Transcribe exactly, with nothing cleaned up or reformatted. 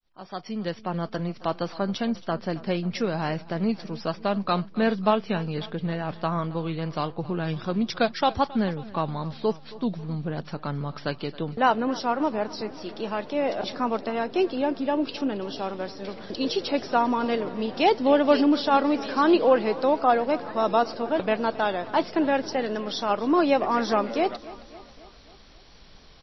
Ասացին դեսպանատնից պատասխան չեն ստացել, թե ինչու է Հայաստանից Ռուսաստան կամ Մերձբալթյան երկրներ արտահանվող իրենց ալկոհոլային խմիչքը շաբաթներով կամ ամսով ստուգվում վրացական մաքսակետում։ Լավ, նմուշարումը վերցրեցիք, իհարկե, ինչքան որ տեղյակ ենք, իրանք իրավունք չունեն նմուշարում վերցնելու։ Ինչի՞ չեք սահմանել մի կետ, որը որ նմուշարումից քանի օր հետո կարող եք բաց թողել բեռնատարը։ Այսինքն վերցրել են նմուշարումը եւ անժամկետ